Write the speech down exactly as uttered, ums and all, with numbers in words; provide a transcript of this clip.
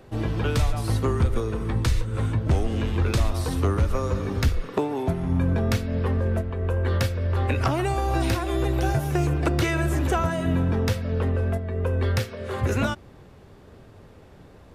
Last forever, won't last forever. Ooh. And I know I haven't been perfect, but give it some time. There's not